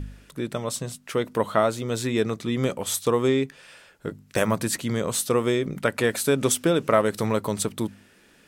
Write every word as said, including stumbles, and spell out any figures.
kdy tam vlastně člověk prochází mezi jednotlivými ostrovy, tematickými ostrovy. Tak jak jste dospěli právě k tomuhle konceptu?